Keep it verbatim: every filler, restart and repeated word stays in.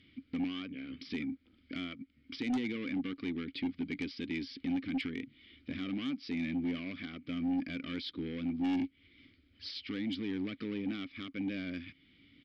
the mod yeah. scene. Uh, San Diego and Berkeley were two of the biggest cities in the country that had a mod scene, and we all had them at our school, and we, strangely or luckily enough, happened to